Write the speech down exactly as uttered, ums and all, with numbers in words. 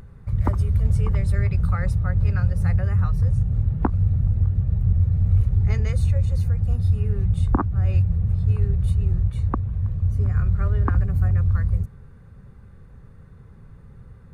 As you can see, there's already cars parking on the side of the houses. And this church is freaking huge. Like, huge, huge. So yeah, I'm probably not gonna find a parking